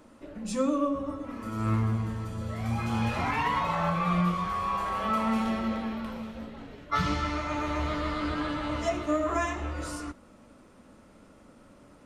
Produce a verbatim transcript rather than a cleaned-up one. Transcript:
Giù.